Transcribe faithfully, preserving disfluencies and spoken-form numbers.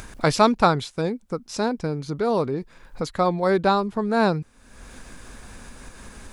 I sometimes think that Santan's ability has come way down from then.